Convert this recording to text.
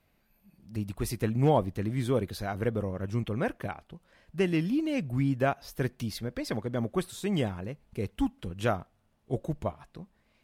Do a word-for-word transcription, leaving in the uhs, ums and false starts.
di, di questi te- nuovi televisori che avrebbero raggiunto il mercato, delle linee guida strettissime. Pensiamo che abbiamo questo segnale che è tutto già occupato